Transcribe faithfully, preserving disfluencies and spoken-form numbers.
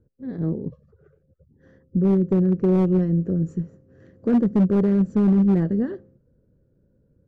Oh, voy a tener que verla entonces. ¿Cuántas temporadas son? ¿Es larga?